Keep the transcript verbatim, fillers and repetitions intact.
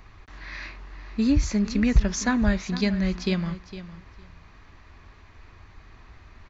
есть сантиметров самая офигенная тема